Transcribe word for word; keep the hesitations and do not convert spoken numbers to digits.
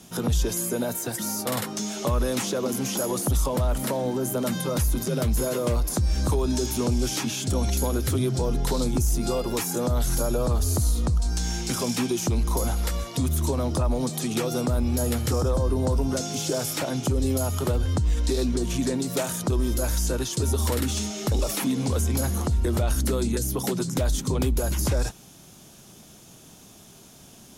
نشسته نترس. آره امشب از اون شباست میخوام حرفامو بزنم تو از تو دلم درات. کل دنیا شیش دنک مال توی بالکن و یه سیگار واسه من خلاص. میخوام دودشون کنم دود کنم غمامو تو یاد من نیان. داره آروم آروم رد میشه از پنج و نیم عقربه. دل بگیرنی وقت و بی وقت سرش بذار خالیش. انقدر فیلم بازی نکن یه وقتایی اسم خودت لچ کنی بدتره.